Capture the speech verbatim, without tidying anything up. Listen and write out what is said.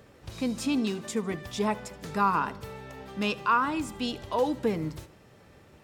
continue to reject God. May eyes be opened